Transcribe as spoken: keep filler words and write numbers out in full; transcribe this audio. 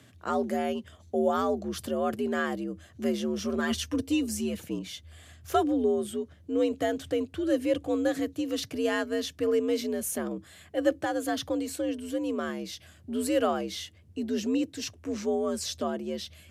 alguém ou algo extraordinário, vejam os jornais desportivos e afins. Fabuloso, no entanto, tem tudo a ver com narrativas criadas pela imaginação, adaptadas às condições dos animais, dos heróis e dos mitos que povoam as histórias